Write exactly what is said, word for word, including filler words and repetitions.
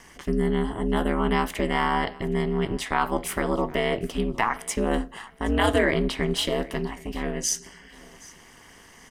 and then a, another one after that, and then went and traveled for a little bit and came back to a another internship. And I think I was